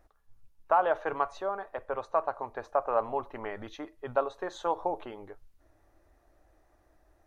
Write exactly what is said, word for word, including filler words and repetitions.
Tale affermazione è però stata contestata da molti medici e dallo stesso Hawking.